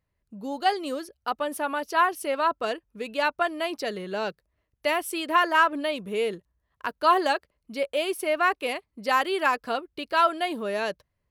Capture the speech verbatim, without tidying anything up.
Google news अपन समाचार सेवा पर विज्ञापन नहि चलेलक, तेँ सीधा लाभ नहि भेल आ कहलक जे एहि सेवाकेँ जारी राखब टिकाउ नहि होयत।